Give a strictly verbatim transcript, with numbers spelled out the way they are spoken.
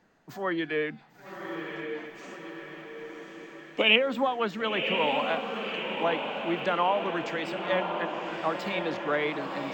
for you, dude. But here's what was really cool. Uh, like, we've done all the retreats, and, and our team is great, and, and